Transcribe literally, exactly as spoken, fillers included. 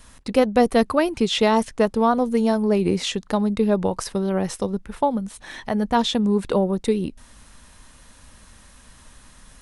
To get better acquainted, she asked that one of the young ladies should come into her box for the rest of the performance, and Natasha moved over to Eve.